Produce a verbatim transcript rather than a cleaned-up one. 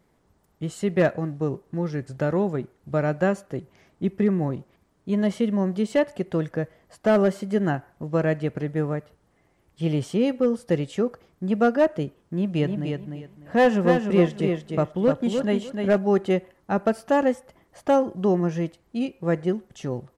Из себя он был мужик здоровый, бородастый и прямой, и на седьмом десятке только стала седина в бороде пробивать. Елисей был старичок не богатый, не бедный. Не бедный. Хаживал, Хаживал прежде, прежде по плотничной, по плотничной работе, а под старость стал дома жить и водил пчел.